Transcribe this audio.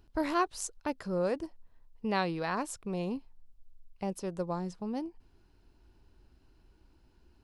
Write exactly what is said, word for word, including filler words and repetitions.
"Perhaps I could, now you ask me," answered the wise woman.